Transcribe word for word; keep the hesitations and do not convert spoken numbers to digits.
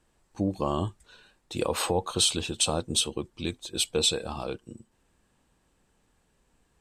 Bura, die auf vorchristliche Zeiten zurückblickt, ist besser erhalten.